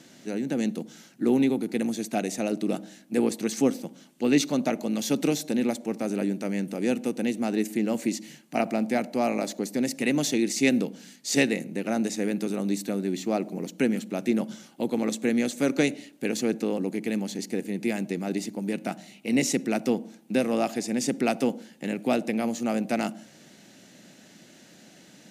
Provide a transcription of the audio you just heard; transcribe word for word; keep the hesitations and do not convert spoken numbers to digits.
Del Ayuntamiento, lo único que queremos estar es a la altura de vuestro esfuerzo. Podéis contar con nosotros, tenéis las puertas del Ayuntamiento abierto, tenéis Madrid Film Office para plantear todas las cuestiones. Queremos seguir siendo sede de grandes eventos de la industria audiovisual, como los premios Platino o como los premios Fairkey, pero sobre todo lo que queremos es que definitivamente Madrid se convierta en ese plató de rodajes, en ese plató en el cual tengamos una ventana